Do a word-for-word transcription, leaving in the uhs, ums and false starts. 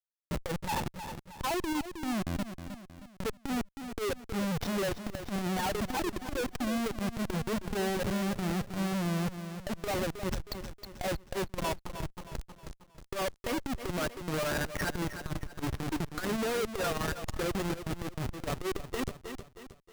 How do you see the future in G S T now? How do you see the future as well as as overall? Well, thank you so much for having this conversation. I know there are so many people who love it.